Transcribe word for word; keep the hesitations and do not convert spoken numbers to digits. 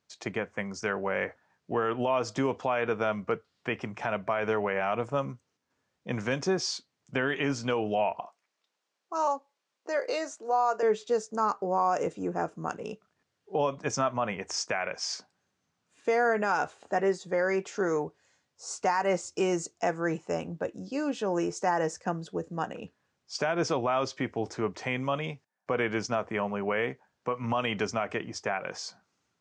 to get things their way, where laws do apply to them, but they can kind of buy their way out of them. In Ventus, there is no law. Well, there is law, there's just not law if you have money. Well, it's not money, it's status. Fair enough. That is very true. Status is everything, but usually status comes with money. Status allows people to obtain money, but it is not the only way. But money does not get you status.